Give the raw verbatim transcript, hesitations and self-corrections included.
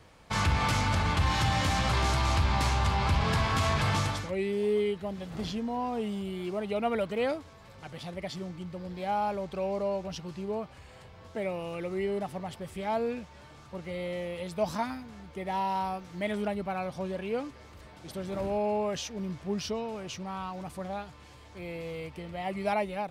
Estoy contentísimo y bueno, yo no me lo creo, a pesar de que ha sido un quinto mundial, otro oro consecutivo, pero lo he vivido de una forma especial porque es Doha, queda menos de un año para los Juegos de Río. Esto es de nuevo es un impulso, es una, una fuerza eh, que me va a ayudar a llegar.